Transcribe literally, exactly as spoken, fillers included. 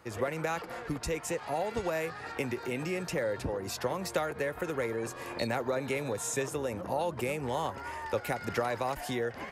His running back who takes it all the way into Indian territory. Strong start there for the Raiders, and that run game was sizzling all game long. They'll cap the drive off here